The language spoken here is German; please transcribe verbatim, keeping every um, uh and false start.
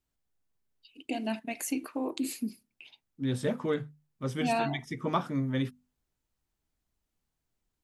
Ich würde gerne nach Mexiko. Ja, sehr cool. Was würdest du in Ja, Mexiko machen, wenn ich